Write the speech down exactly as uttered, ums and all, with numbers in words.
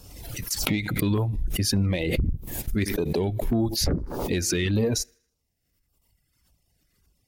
Its peak bloom is in May, with the dogwoods, azaleas,